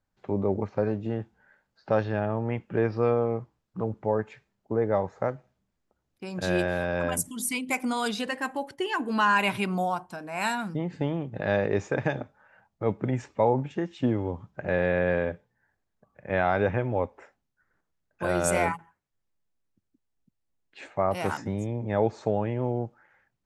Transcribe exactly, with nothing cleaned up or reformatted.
tudo. Eu gostaria de estagiar em uma empresa de um porte legal, sabe? Entendi. Ah, mas por ser em tecnologia, daqui a pouco tem alguma área remota, né? Sim, sim, é, esse é o meu principal objetivo, é, é a área remota. Pois é, De fato, é. assim, é o sonho.